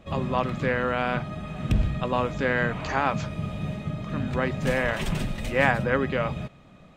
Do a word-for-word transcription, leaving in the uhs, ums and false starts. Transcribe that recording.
a lot of their uh, a lot of their cav. Put them right there. Yeah, there we go.